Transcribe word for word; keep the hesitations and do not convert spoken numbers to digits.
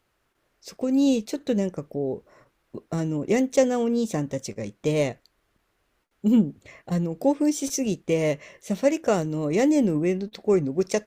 そこにちょっとなんかこう、うあの、やんちゃなお兄さんたちがいて、うん、あの、興奮しすぎて、サファリカーの屋根の上のところに登っちゃっ